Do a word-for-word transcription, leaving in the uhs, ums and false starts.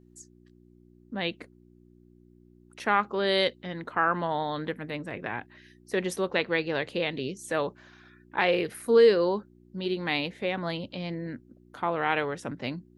like chocolate and caramel and different things like that. So it just looked like regular candy. So I flew, meeting my family in Colorado or something.